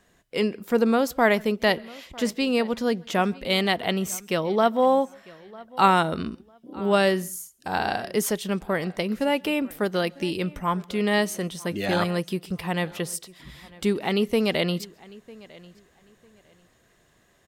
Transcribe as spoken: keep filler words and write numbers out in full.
And for the most part, I think that just being able to like jump in at any skill level um, was uh, is such an important thing for that game, for the like the impromptu-ness and just like yeah. feeling like you can kind of just do anything at any time.